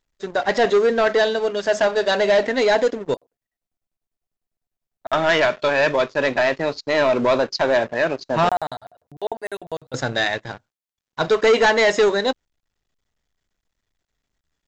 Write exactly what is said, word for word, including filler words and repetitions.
सुनता। अच्छा, जुबिन नौटियाल ने वो नुसरत साहब के गाने गाए थे ना, याद है तुमको? हाँ हाँ याद तो है, बहुत सारे गाए थे उसने और बहुत अच्छा गाया था यार उसने। हाँ वो मेरे को बहुत पसंद आया था। अब तो कई गाने ऐसे हो गए ना